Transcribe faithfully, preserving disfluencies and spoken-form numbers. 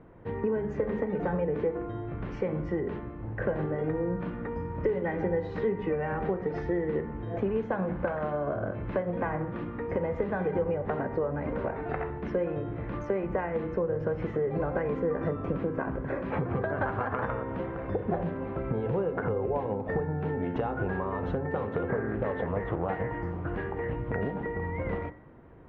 因为身身体上面的一些限制，可能对于男生的视觉啊，或者是体力上的分担，可能身障者就没有办法做到那一块，所以所以在做的时候，其实脑袋也是很挺复杂的。你会渴望婚姻与家庭吗？身障者会遇到什么阻碍？哦，